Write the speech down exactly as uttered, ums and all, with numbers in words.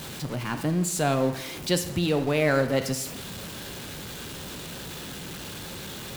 until it happens. So just be aware that just